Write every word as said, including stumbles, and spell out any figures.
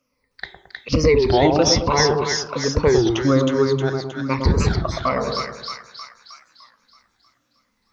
It is a walrus virus as opposed to a rheumatoid virus.